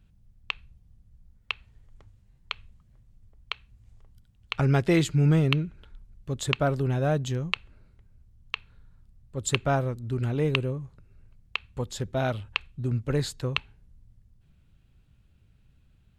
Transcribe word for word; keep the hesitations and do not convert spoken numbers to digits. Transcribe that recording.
Al mateix moment pot ser part d'un adagio, pot ser part d'un allegro, pot ser part d'un presto.